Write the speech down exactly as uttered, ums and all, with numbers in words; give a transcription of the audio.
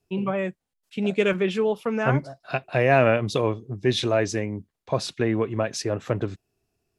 mean by a, can you get a visual from that? I'm, I, I am. I'm sort of visualizing possibly what you might see on front of